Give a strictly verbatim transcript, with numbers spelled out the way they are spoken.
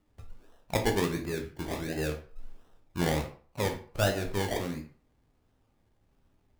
I'll put it again, this video. Yeah, I'll practice all three.